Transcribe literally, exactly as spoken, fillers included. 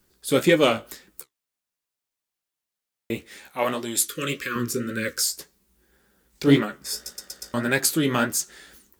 So if you have a, I want to lose twenty pounds in the next three months. On the next three months,